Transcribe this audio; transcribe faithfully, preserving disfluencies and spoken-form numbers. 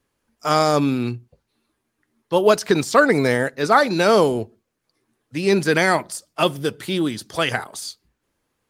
Um, but what's concerning there is I know the ins and outs of the Pee Wee's Playhouse.